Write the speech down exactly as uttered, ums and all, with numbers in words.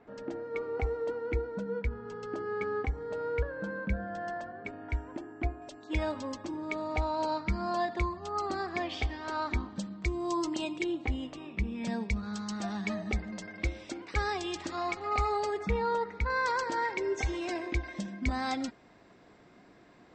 有过多少不眠的夜晚，抬头就看见满